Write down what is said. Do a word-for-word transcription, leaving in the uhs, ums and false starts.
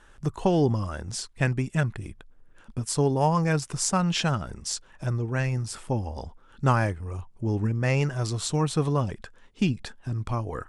The coal mines can be emptied, but so long as the sun shines and the rains fall, Niagara will remain as a source of light, heat, and power.